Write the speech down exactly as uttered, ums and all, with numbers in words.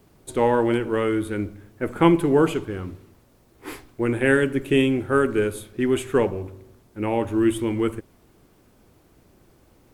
star when it rose, and have come to worship him. When Herod the king heard this, he was troubled, and all Jerusalem with him.